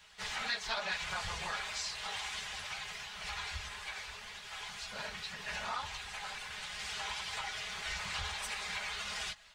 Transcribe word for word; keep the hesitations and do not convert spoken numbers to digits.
That's how that cover works. Let's go ahead and turn that off.